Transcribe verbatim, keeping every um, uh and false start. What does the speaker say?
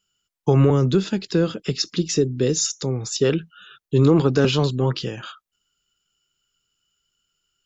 Au moins deux facteurs expliquent cette baisse tendancielle du nombre d'agences bancaires.